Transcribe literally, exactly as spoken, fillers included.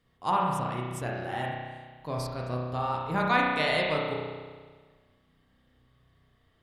ansa itselleen, koska tota, ihan kaikkea ei voi ku...